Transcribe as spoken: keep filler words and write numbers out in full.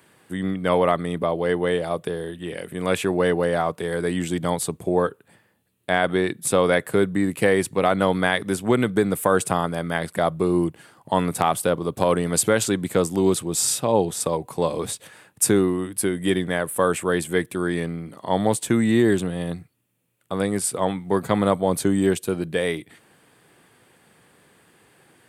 If you know what I mean by way, way out there, yeah, if, unless you're way, way out there, they usually don't support Abbott, so that could be the case. But I know Max, this wouldn't have been the first time that Max got booed on the top step of the podium, especially because Lewis was so, so close to to getting that first race victory in almost two years, man. I think it's um, we're coming up on two years to the date.